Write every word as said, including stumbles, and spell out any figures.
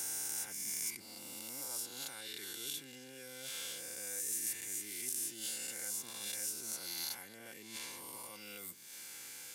Teilnehmerinnen von